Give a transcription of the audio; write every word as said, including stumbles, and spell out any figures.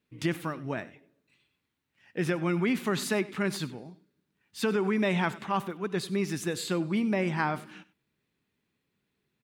different way. Is that when we forsake principle so that we may have profit, what this means is that so we may have